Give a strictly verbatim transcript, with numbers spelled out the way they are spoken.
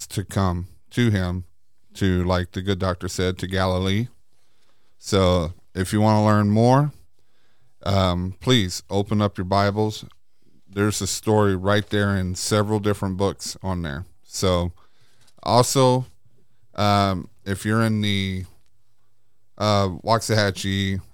to come to him, to, like the good doctor said, to Galilee. So if you want to learn more, um, please open up your Bibles. There's a story right there in several different books on there. So also, um, if you're in the uh, Waxahachie,